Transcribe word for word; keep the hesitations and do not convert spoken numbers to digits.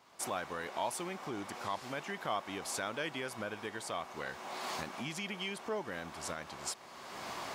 This library also includes a complimentary copy of Sound Ideas Metadigger software, an easy-to-use program designed to display